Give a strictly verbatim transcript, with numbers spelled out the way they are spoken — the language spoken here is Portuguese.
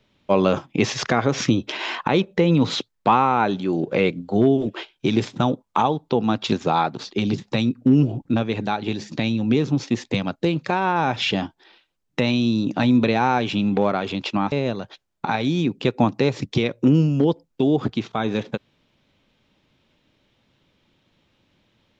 Esses carros assim. Aí tem os Palio, é, Gol, eles são automatizados. Eles têm um, na verdade, eles têm o mesmo sistema. Tem caixa, tem a embreagem, embora a gente não ela. Aí o que acontece é que é um motor que faz essa